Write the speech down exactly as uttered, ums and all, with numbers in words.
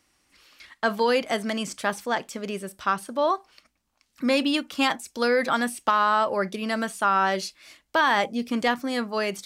Avoid as many stressful activities as possible. Maybe you can't splurge on a spa or getting a massage, but you can definitely avoid